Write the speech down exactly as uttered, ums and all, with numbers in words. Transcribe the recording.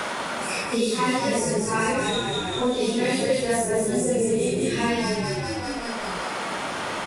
Ich halte es für Zeit und ich möchte, dass das diese Gelegenheit